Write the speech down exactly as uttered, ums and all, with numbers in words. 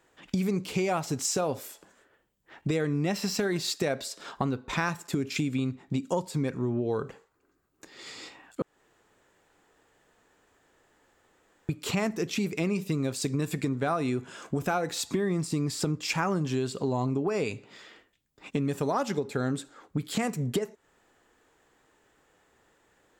even chaos itself. They are necessary steps on the path to achieving the ultimate reward. We can't achieve anything of significant value without experiencing some challenges along the way. In mythological terms, we can't get